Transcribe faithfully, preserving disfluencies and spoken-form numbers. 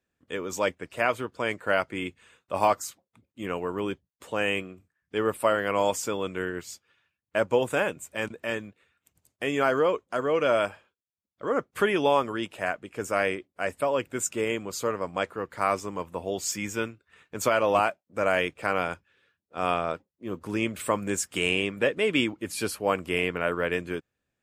It was like the Cavs were playing crappy. The Hawks, you know, were really playing. They were firing on all cylinders at both ends. And and and you know, I wrote I wrote a I wrote a pretty long recap because I, I felt like this game was sort of a microcosm of the whole season. And so I had a lot that I kind of uh you know gleamed from this game that maybe it's just one game and I read into it.